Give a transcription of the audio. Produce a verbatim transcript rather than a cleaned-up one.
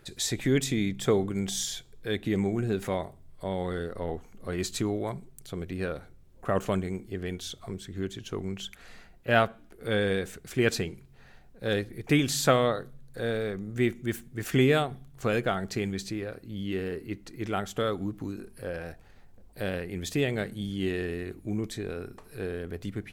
Security tokens øh, giver mulighed for, og, øh, og, og S T O'er, som er de her crowdfunding events om security tokens, er øh, flere ting. Øh, dels så øh, vil, vil, vil flere få adgang til at investere i øh, et, et langt større udbud af, af investeringer i øh, unoterede øh, værdipapirer.